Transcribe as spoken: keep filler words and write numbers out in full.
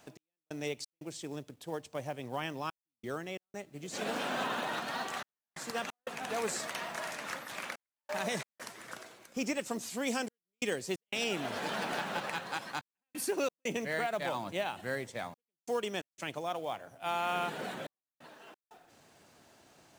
at the end when they extinguished the Olympic torch by having Ryan Lochte urinate on it? Did you see that? You see that? That was... I, he did it from three hundred meters, his aim. Absolutely incredible. Very talented. Yeah. Very talented. forty minutes, drank a lot of water. Uh,